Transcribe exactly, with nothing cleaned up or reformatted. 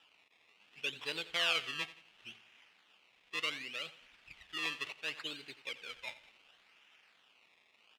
The Janata Vimukti Peramina explains responsibility for their talk.